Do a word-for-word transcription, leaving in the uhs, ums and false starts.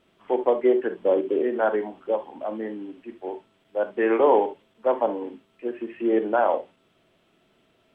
propagated by the N R M government, I mean people, that the law governing K C C A now